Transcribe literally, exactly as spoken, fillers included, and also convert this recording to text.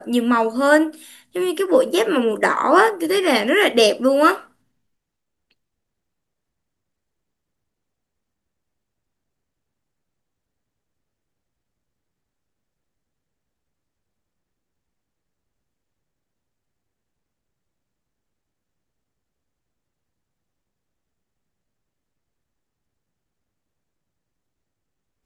nhiều màu hơn. Giống như cái bộ dép mà màu đỏ á, tôi thấy là rất là đẹp luôn á.